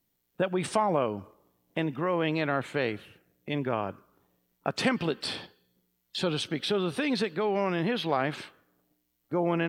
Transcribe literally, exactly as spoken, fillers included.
that we follow in growing in our faith in God. A template, so to speak. So the things that go on in his life go on in